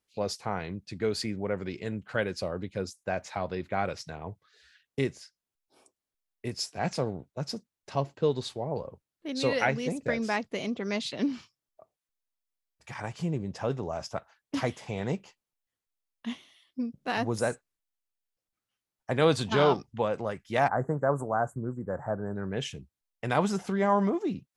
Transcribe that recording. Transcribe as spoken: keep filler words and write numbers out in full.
plus time to go see whatever the end credits are, because that's how they've got us now. It's it's that's a that's a tough pill to swallow. They need so to at I least bring back the intermission. God, I can't even tell you the last time. Titanic. That's... Was that? I know it's a joke, um, but like, yeah, I think that was the last movie that had an intermission, and that was a three-hour movie.